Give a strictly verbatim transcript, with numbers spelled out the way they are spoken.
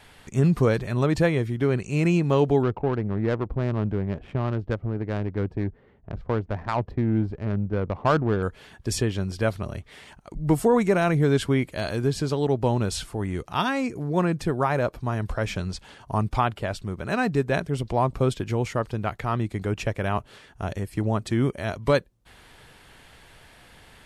input. And let me tell you, if you're doing any mobile recording or you ever plan on doing it, Sean is definitely the guy to go to as far as the how-tos and uh, the hardware decisions, definitely. Before we get out of here this week, uh, this is a little bonus for you. I wanted to write up my impressions on Podcast Movement, and I did that. There's a blog post at joel sharpton dot com. You can go check it out uh, if you want to. Uh, but